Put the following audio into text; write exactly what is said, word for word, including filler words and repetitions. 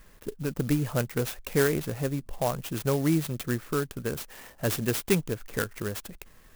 that the bee huntress carries a heavy paunch is no reason to refer to this as a distinctive characteristic.